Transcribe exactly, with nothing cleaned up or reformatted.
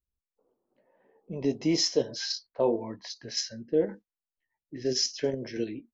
In the distance towards the center is a strangely